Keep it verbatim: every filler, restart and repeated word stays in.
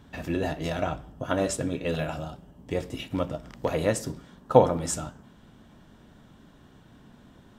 xafladaha ciyaaraha waxaan heesta magaceeda la yiraahdaa beertii xikmadda waxay heestu ka waramaysaa